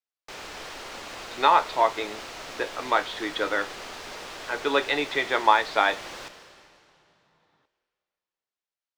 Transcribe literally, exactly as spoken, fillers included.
not talking that much to each other. I feel like any change on my side